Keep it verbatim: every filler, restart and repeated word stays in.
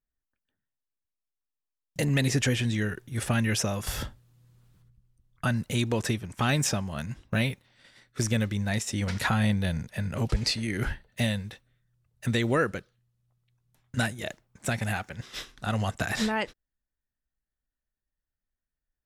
in many situations you're you find yourself unable to even find someone, right, who's going to be nice to you and kind and, and open to you. And and they were, but not yet. It's not going to happen. I don't want that. Not